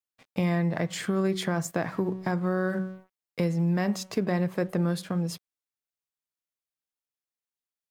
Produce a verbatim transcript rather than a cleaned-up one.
And I truly trust that whoever is meant to benefit the most from this